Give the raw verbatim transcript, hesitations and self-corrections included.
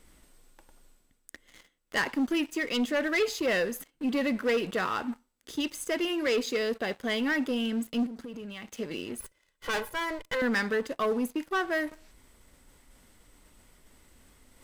That completes your intro to ratios. You did a great job. Keep studying ratios by playing our games and completing the activities. Have fun, and remember to always be clever.